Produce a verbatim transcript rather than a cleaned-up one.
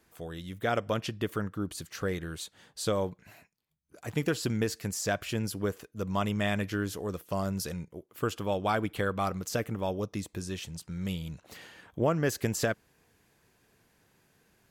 for you. You've got a bunch of different groups of traders. So I think there's some misconceptions with the money managers or the funds. And first of all, why we care about them. But second of all, what these positions mean. One misconception